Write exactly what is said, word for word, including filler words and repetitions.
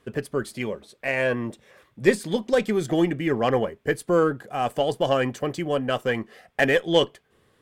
the Pittsburgh Steelers. And this looked like it was going to be a runaway. Pittsburgh uh, falls behind twenty-one nothing, and it looked